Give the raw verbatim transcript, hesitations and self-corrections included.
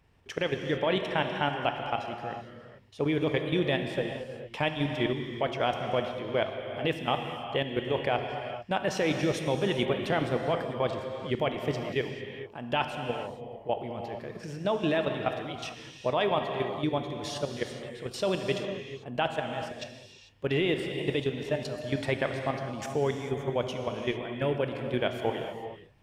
whatever, your body can't handle that capacity curve. So we would look at you then and say, can you do what you're asking your body to do well? And if not, then we would look at not necessarily just mobility, but in terms of what can your body, your body physically do. And that's more what we want to do. Because there's no level you have to reach. What I want to do, what you want to do is so different. So it's so individual. And that's our message. But it is individual in the sense of you take that responsibility for you, for what you want to do. And nobody can do that for you.